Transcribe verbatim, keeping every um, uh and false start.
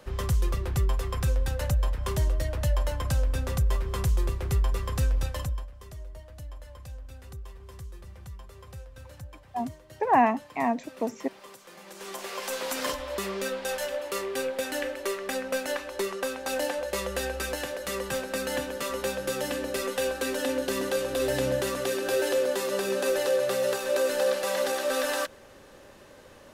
Değil mi? Yani çok basit.